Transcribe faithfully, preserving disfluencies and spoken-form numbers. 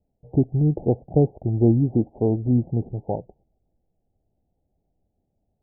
Techniques of testing were used for these mission flights.